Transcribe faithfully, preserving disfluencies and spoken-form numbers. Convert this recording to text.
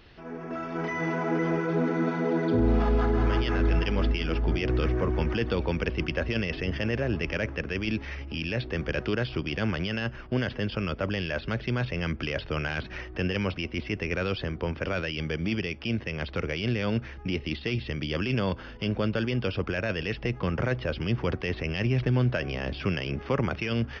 Mañana tendremos cielos cubiertos por completo con precipitaciones en general de carácter débil y las temperaturas subirán mañana, un ascenso notable en las máximas en amplias zonas. Tendremos diecisiete grados en Ponferrada y en Bembibre, quince en Astorga y en León, dieciséis en Villablino. En cuanto al viento, soplará del este con rachas muy fuertes en áreas de montaña. Es una información